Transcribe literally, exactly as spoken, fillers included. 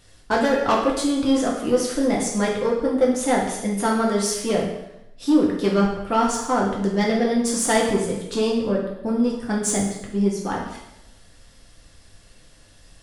Other opportunities of usefulness might open themselves in some other sphere. He would give up Cross Hall to the benevolent societies if Jane would only consent to be his wife.